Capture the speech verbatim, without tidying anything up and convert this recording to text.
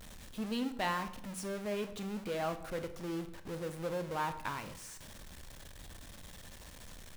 He leaned back and surveyed Jimmie Dale critically with his little black eyes.